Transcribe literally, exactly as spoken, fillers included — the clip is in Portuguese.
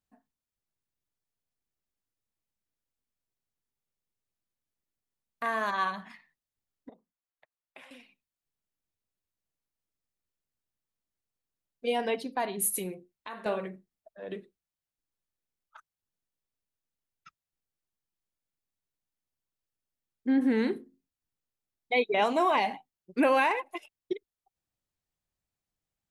Ah, Meia-Noite em Paris, sim. Adoro. Adoro. Uhum. E aí, ela não é? Não é?